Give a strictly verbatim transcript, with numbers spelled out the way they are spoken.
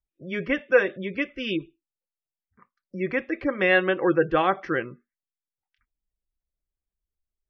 you get the you get the you get the commandment or the doctrine